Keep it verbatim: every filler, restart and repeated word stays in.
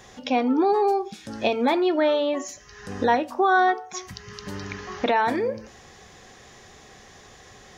We can move in many ways. Like what? Run,